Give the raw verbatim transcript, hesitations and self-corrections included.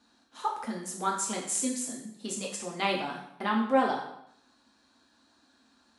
Hopkins once lent Simpson, his next-door neighbour, an umbrella.